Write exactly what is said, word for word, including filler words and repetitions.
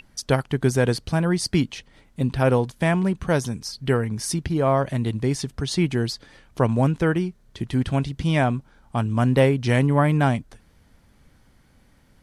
It's Doctor Gozzetta's plenary speech entitled Family Presence During C P R and Invasive Procedures from one thirty to two twenty p.m. on Monday, January ninth.